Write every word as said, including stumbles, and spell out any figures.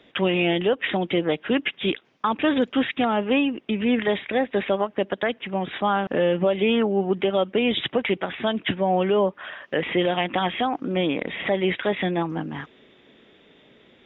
citoyens-là qui sont évacués, puis qui, en plus de tout ce qu'ils ont à vivre, ils vivent le stress de savoir que peut-être qu'ils vont se faire euh, voler ou, ou dérober. Je sais pas que les personnes qui vont là, euh, c'est leur intention, mais ça les stresse énormément.